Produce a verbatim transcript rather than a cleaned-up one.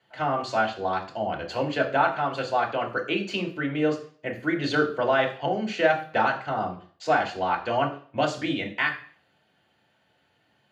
com slash locked on. That's homechef.com slash locked on for eighteen free meals and free dessert for life. Homechef.com slash locked on. Must be an act.